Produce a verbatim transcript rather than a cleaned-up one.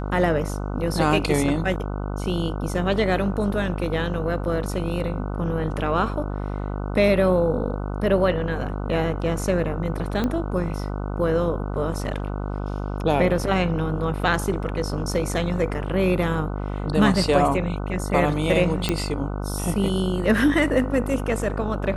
a la vez. Yo sé Ah, que qué quizás bien. vaya, sí, quizás va a llegar un punto en el que ya no voy a poder seguir con lo del trabajo, pero, pero bueno, nada, ya, ya se verá. Mientras tanto, pues puedo, puedo hacerlo. Pero, Claro, ¿sabes? No, no es fácil porque son seis años de carrera, más después demasiado. tienes que Para hacer mí es tres, muchísimo. sí, después tienes que hacer como tres